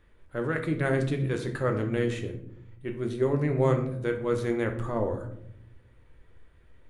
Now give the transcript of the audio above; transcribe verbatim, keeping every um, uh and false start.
I recognized it as a condemnation. It was the only one that was in their power.